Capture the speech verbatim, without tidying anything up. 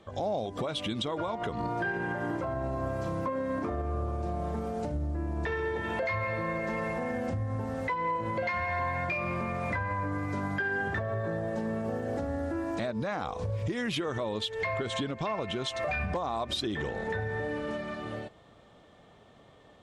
All questions are welcome. And now, here's your host, Christian apologist, Bob Siegel.